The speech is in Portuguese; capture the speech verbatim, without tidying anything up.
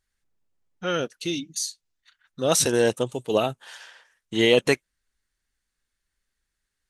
Ah, que isso. Nossa, ele é tão popular. E aí até.